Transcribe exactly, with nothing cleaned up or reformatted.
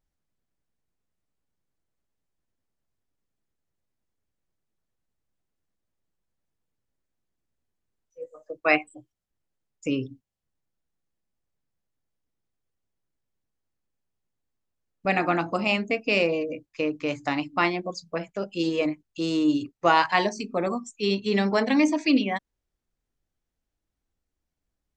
Sí, por supuesto. Sí. Bueno, conozco gente que, que, que está en España, por supuesto, y, en- y va a los psicólogos y, y no encuentran esa afinidad.